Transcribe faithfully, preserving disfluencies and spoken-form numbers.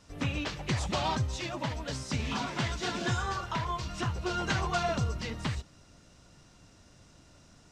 It's what you wanna see.